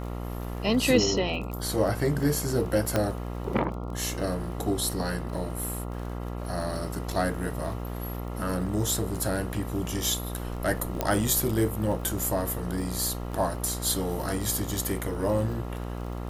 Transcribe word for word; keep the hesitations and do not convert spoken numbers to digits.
Interesting. So, so I think this is a better um, coastline of uh, the Clyde River, and most of the time people just, like, I used to live not too far from these parts, so I used to just take a run